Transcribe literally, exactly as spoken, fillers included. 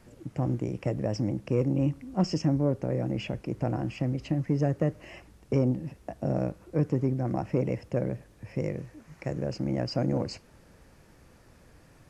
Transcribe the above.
tandíj kedvezményt kérni. Azt hiszem volt olyan is, aki talán semmit sem fizetett. Én ötödikben már fél évtől fél kedvezménnyel, szóval nyolc